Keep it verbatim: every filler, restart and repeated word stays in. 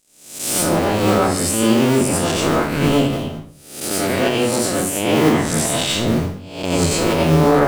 So what you are receiving is what you are creating. So you're able to abstain in that possession and to ignore